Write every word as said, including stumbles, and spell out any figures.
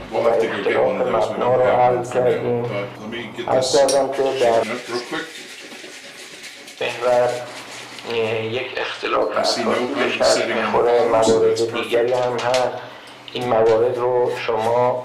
We'll have to go get one of those. We don't have one for now, but let me get this real quick. یک اختلاف دیگری هم هست. این موارد رو شما